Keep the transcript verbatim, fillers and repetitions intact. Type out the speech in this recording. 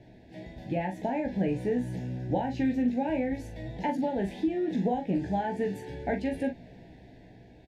gas fireplaces, washers and dryers, as well as huge walk-in closets are just a